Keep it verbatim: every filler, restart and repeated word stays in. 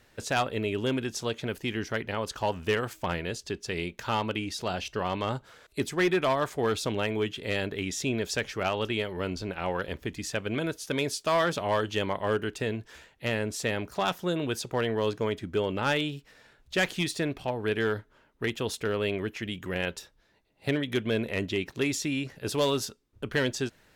It's out in a limited selection of theaters right now. It's called Their Finest. It's a comedy slash drama. It's rated R for some language and a scene of sexuality. It runs an hour and fifty-seven minutes. The main stars are Gemma Arterton and Sam Claflin, with supporting roles going to Bill Nighy, Jack Huston, Paul Ritter, Rachel Sterling, Richard E. Grant, Henry Goodman, and Jake Lacey, as well as appearances